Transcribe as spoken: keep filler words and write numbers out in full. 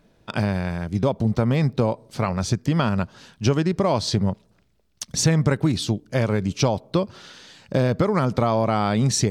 eh, vi do appuntamento fra una settimana, giovedì prossimo, sempre qui su erre diciotto, eh, per un'altra ora insieme.